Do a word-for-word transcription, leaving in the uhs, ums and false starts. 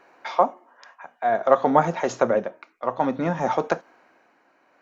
آه، رقم واحد هيستبعدك، رقم اتنين هيحطك